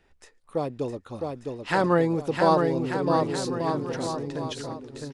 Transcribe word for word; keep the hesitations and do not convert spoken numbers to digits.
cried Dólokhov, hammering with the bottle and hammering and